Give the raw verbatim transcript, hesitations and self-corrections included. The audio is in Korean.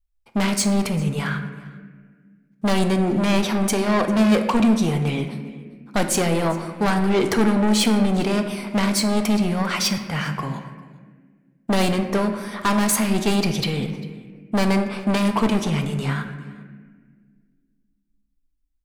나중이 되느냐? 너희는 내 형제여 내 고륙이언을 어찌하여 왕을 도로 모시오는 일에 나중이 되리요 하셨다 하고, 너희는 또 아마사에게 이르기를 너는 내 고륙이 아니냐?